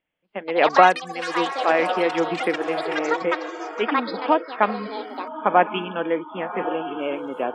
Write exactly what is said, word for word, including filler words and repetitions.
है। मेरे अब्बा ने मुझे इंस्पायर किया जो भी सिविल इंजीनियर थे, लेकिन बहुत कम खवातीन और लड़कियां सिविल इंजीनियरिंग में जाती